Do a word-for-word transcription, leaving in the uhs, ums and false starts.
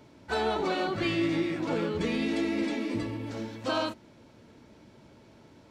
will be, will be.